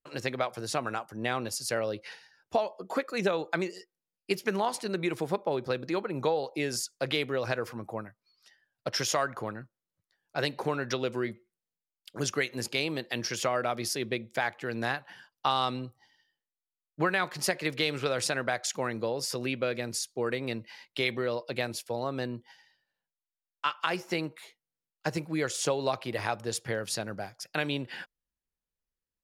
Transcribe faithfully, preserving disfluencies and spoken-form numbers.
to think about for the summer, not for now necessarily. Paul, quickly though, I mean, it's been lost in the beautiful football we play, but the opening goal is a Gabriel header from a corner, a Trossard corner. I think corner delivery was great in this game, and, and Trossard obviously a big factor in that. Um, we're now consecutive games with our center back scoring goals, Saliba against Sporting and Gabriel against Fulham. And I, I think, I think we are so lucky to have this pair of center backs. And I mean,